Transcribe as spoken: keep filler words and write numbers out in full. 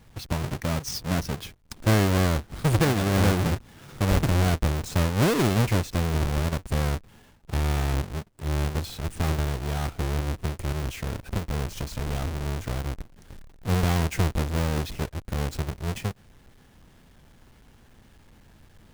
responded to God's message. Very rare. Very rare for that to happen. So really interesting right up there. Uh, and this, I found it at Yahoo. I think, I'm not sure. I think it was just a Yahoo News write-up. And Donald Trump is there. He's hit the codes of the ancient.